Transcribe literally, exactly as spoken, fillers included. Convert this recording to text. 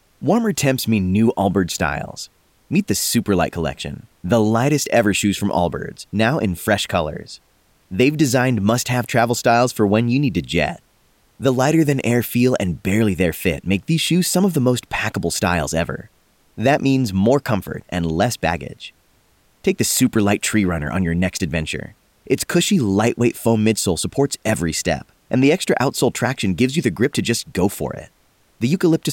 Warmer temps mean new Allbirds styles. Meet the Superlight Collection, the lightest ever shoes from Allbirds, now in fresh colors. They've designed must-have travel styles for when you need to jet. The lighter-than-air feel and barely-there fit make these shoes some of the most packable styles ever. That means more comfort and less baggage. Take the Superlight Tree Runner on your next adventure. Its cushy, lightweight foam midsole supports every step, and the extra outsole traction gives you the grip to just go for it. The Eucalyptus